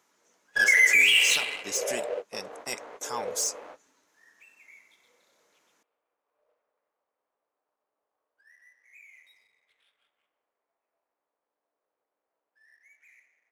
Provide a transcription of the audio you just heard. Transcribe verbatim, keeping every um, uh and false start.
has two sub-districts and eight towns.